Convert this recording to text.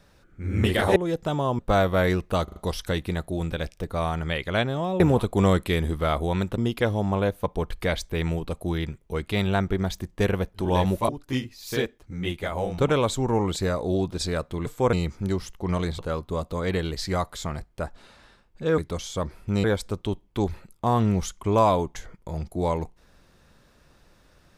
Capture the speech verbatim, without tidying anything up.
Mikä holuja, tämä on päivää iltaa, koska ikinä kuuntelettekaan. Meikäläinen on Alli. Ei muuta kuin oikein hyvää huomenta. Mikä homma leffa podcast, ei muuta kuin oikein lämpimästi tervetuloa mukaan. Leffutiset, mikä homma. Todella surullisia uutisia tuli Forni, just kun olin soteltua tuon edellisjakson, että ei oli tossa niin tuttu Angus Cloud on kuollut.